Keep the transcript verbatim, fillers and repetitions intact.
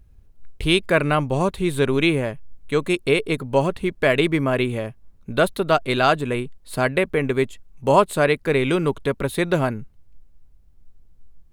ਠੀਕ ਕਰਨਾ ਬਹੁਤ ਹੀ ਜ਼ਰੂਰੀ ਹੈ ਕਿਉਂਕਿ ਇਹ ਇੱਕ ਬਹੁਤ ਹੀ ਭੈੜੀ ਬਿਮਾਰੀ ਹੈ, ਦਸਤ ਦਾ ਇਲਾਜ ਲਈ ਸਾਡੇ ਪਿੰਡ ਵਿੱਚ ਬਹੁਤ ਸਾਰੇ ਘਰੇਲੂ ਨੁਕਤੇ ਪ੍ਰਸਿੱਧ ਹਨ।